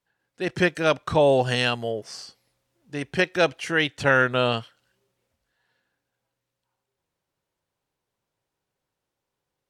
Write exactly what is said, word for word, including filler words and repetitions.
They pick up Cole Hamels. They pick up Trey Turner.